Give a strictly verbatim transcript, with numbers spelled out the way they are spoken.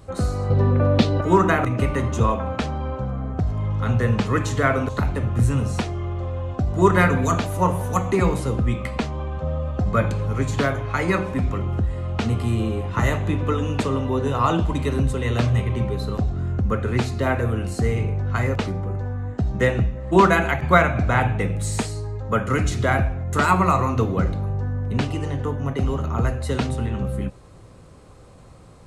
Poor dad can get a job, and then rich dad will start a business. Poor dad work for forty hours a week, but rich dad hire people. இன்னைக்கு hire people ன்னு சொல்லும்போது ஆள் பிடிக்கிறதுன்னு சொல்லி எல்லாமே negative பேசுறோம். But rich dad will say hire people. Then poor dad acquire bad debts, but rich dad travel around the world. இன்னைக்கு இது network மார்க்கெட்டிங்ல ஒரு அலைச்சல்னு சொல்லி நம்ம ஃபீல்